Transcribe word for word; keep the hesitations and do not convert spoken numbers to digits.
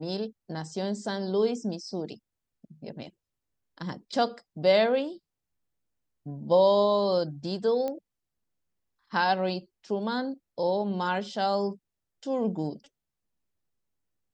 Mil nació en San Luis, Missouri. Dios mío. Ajá. Chuck Berry, Bo Diddle, Harry Truman o Marshall Thurgood.